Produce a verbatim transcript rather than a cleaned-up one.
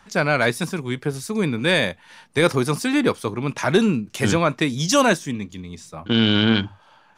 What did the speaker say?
했잖아. 라이센스를 구입해서 쓰고 있는데 내가 더 이상 쓸 일이 없어. 그러면 다른 계정한테 음. 이전할 수 있는 기능이 있어. 음.